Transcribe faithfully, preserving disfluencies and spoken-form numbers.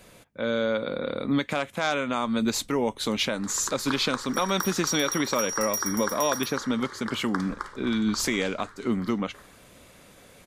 Uh, de här karaktärerna använder språk som känns, alltså det känns som, ja men precis som jag tror vi sa det i förra avsnittet, ja det känns som en vuxen person uh, ser att ungdomar